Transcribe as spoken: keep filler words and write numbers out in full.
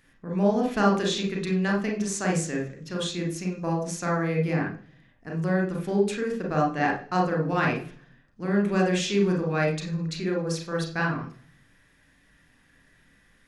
Romola felt that she could do nothing decisive until she had seen Baldassare again, and learned the full truth about that other wife, learned whether she were the wife to whom Tito was first bound.